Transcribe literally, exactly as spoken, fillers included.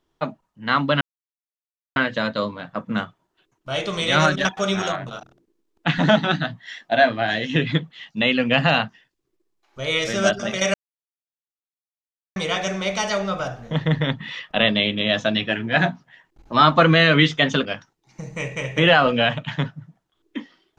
नाम बनाना चाहता हूँ मैं अपना। भाई तो मेरे घर जहाँ में आपको नहीं जहाँ बुलाऊंगा। अरे भाई नहीं लूंगा। भाई कोई ऐसे बात मतलब नहीं। मेरा मेरा घर मैं कहाँ जाऊंगा बाद में। अरे नहीं नहीं, ऐसा नहीं करूंगा। वहां पर मैं विश कैंसिल कर फिर आऊंगा।